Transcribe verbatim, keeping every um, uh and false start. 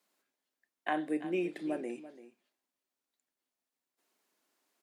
and we need money.